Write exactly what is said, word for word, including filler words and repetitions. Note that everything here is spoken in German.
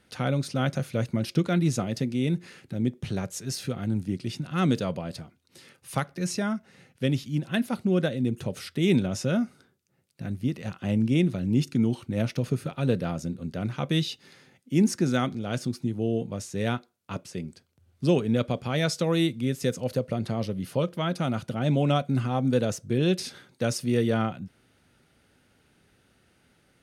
Abteilungsleiter vielleicht mal ein Stück an die Seite gehen, damit Platz ist für einen wirklichen A-Mitarbeiter. Fakt ist ja, wenn ich ihn einfach nur da in dem Topf stehen lasse, dann wird er eingehen, weil nicht genug Nährstoffe für alle da sind. Und dann habe ich insgesamt ein Leistungsniveau, was sehr absinkt. So, in der Papaya-Story geht es jetzt auf der Plantage wie folgt weiter. Nach drei Monaten haben wir das Bild, dass wir ja